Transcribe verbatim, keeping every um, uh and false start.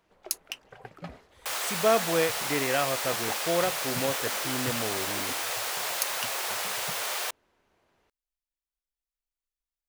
Zimbabwe ndĩrĩ ĩrahota gwĩkũra kuma ũteti-inĩ mũũru.